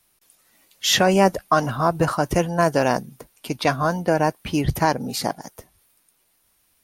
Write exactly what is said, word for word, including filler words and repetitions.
شاید آنها به خاطر ندارند که جهان دارد پیرتر میشود.